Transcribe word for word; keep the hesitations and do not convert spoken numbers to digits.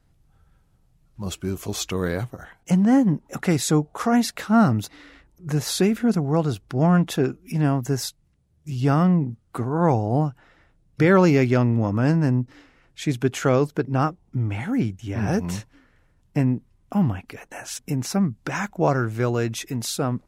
Most beautiful story ever. And then, okay, so Christ comes. The Savior of the world is born to, you know, this young girl, barely a young woman, and she's betrothed but not married yet. Mm-hmm. And, oh my goodness, in some backwater village in some